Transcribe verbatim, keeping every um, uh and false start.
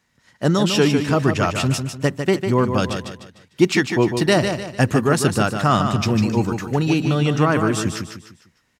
And they'll, and they'll show, show you coverage, coverage options that fit, fit your budget. budget. Get your, Get your quote today at Progressive dot com to join the over twenty-eight million drivers who